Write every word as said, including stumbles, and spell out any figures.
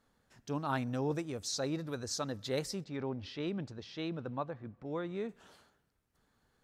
Don't I know that you have sided with the son of Jesse to your own shame and to the shame of the mother who bore you?